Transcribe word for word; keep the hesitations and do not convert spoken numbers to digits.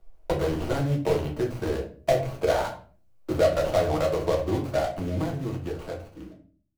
Podejrzani politycy ekstra. Zapraszają Radosław Dudka i Mariusz Gierszewski.